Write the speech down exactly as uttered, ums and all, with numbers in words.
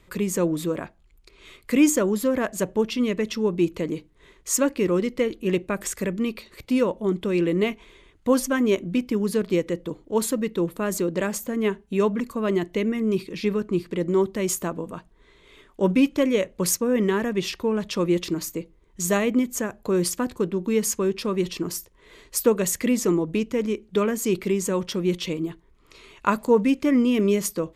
Kriza uzora. Kriza uzora započinje već u obitelji. Svaki roditelj ili pak skrbnik, htio on to ili ne, pozvan je biti uzor djetetu, osobito u fazi odrastanja i oblikovanja temeljnih životnih vrijednota i stavova. Obitelj je po svojoj naravi škola čovječnosti, zajednica kojoj svatko duguje svoju čovječnost. Stoga s krizom obitelji dolazi i kriza očovječenja. Ako obitelj nije mjesto